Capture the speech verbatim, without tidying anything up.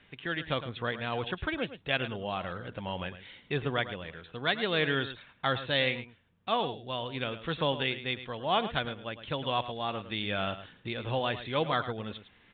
security tokens right now, which are pretty much dead in the water at the moment, is the regulators. The regulators are saying, oh, well, you know, first of all, they, they for a long time have like killed off a lot of the uh, the, the whole I C O market when it was